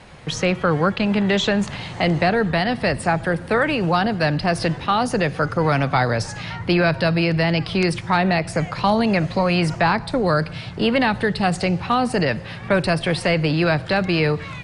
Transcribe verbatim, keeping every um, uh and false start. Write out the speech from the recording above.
safer working conditions and better benefits after thirty-one of them tested positive for coronavirus. The U F W then accused Primex of calling employees back to work even after testing positive. Protesters say the U F W